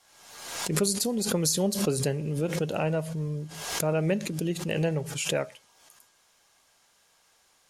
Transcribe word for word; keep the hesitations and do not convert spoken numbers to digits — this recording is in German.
Die Position des Kommissionspräsidenten wird mit einer vom Parlament gebilligten Ernennung verstärkt.